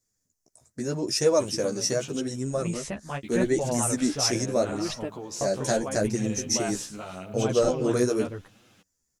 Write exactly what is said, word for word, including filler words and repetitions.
Bir de bu şey varmış herhalde. Şey hakkında bilgin var mı? Böyle bir gizli bir şehir varmış. Yani ter terk edilmiş bir şehir. Orada oraya da böyle